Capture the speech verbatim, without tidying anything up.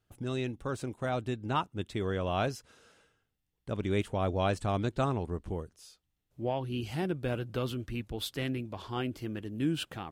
million person crowd did not materialize. W H Y Y's Tom McDonald reports. While he had about a dozen people standing behind him at a news conference,